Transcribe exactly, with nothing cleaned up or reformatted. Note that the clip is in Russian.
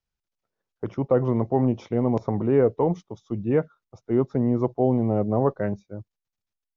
Хочу также напомнить членам Ассамблеи о том, что в Суде остается незаполненной одна вакансия.